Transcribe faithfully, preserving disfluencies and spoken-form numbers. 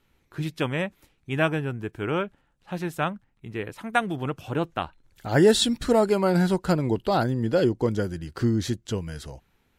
그 시점에 이낙연 전 대표를 사실상 이제 상당 부분을 버렸다. 아예 심플하게만 해석하는 것도 아닙니다. 유권자들이 그 시점에서.